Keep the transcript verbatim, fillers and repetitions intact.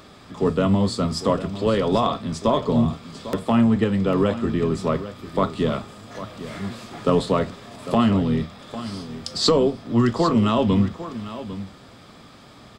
record demos and start to play a lot in Stockholm. Finally getting that record deal is like, fuck yeah. That was like, finally. So we recorded an album.